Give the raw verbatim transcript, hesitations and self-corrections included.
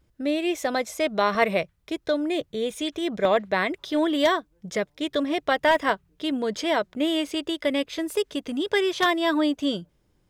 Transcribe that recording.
मेरी समझ से बाहर है कि तुमने ए.सी.टी. ब्रॉडबैंड क्यों लिया जबकि तुम्हें पता था कि मुझे अपने ए.सी.टी. कनेक्शन से कितनी परेशानियाँ हुई थीं।